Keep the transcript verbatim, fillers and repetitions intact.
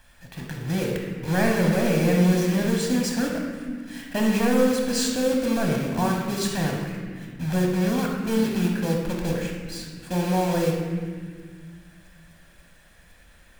The Duke of Mid ran away and was never since heard of, and Jones bestowed the money on his family, but not in equal proportions, for Molly